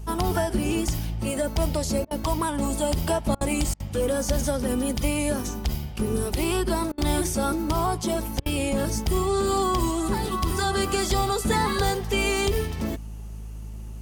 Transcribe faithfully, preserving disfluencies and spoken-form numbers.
nube gris y de pronto llega con más luces que París. Eres el sol de mis días que me abrigan esas noches frías. Tú sabes que yo no sé mentir.